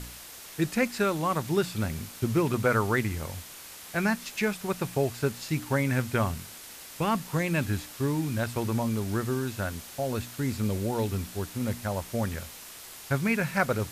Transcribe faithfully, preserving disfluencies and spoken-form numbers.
It takes a lot of listening to build a better radio, and that's just what the folks at C. Crane have done. Bob Crane and his crew, nestled among the rivers and tallest trees in the world in Fortuna, California, have made a habit of